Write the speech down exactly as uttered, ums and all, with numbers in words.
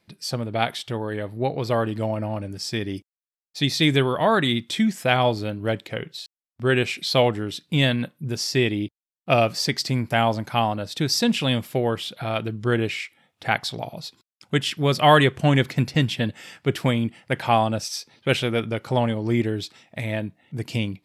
some of the backstory of what was already going on in the city. So you see, there were already two thousand redcoats, British soldiers, in the city of sixteen thousand colonists to essentially enforce uh, the British tax laws, which was already a point of contention between the colonists, especially the, the colonial leaders, and the king.